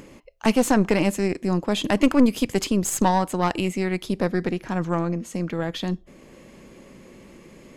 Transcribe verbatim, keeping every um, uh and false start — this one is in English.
I guess I'm going to answer the one question. I think when you keep the team small, it's a lot easier to keep everybody kind of rowing in the same direction.